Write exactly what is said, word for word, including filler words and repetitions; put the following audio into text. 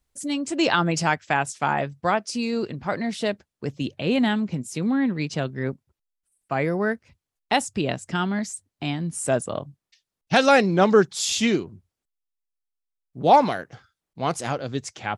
Listening to the OmniTalk Fast Five, brought to you in partnership with the A and M Consumer and Retail Group, Firework, S P S Commerce, and Sezzle. Headline number two. Walmart wants out of its cap